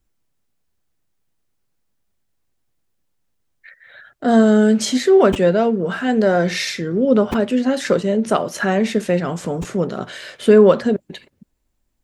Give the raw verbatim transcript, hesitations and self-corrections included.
嗯，其实我觉得武汉的食物的话，就是它首先早餐是非常丰富的，所以我特别推。